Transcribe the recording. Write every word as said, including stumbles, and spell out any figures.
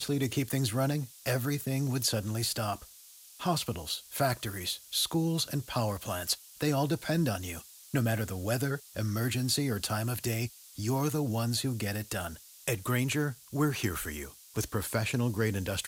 to keep things running, everything would suddenly stop. Hospitals, factories, schools, and power plants, they all depend on you. No matter the weather, emergency, or time of day, you're the ones who get it done. At Grainger, we're here for you with professional-grade industrial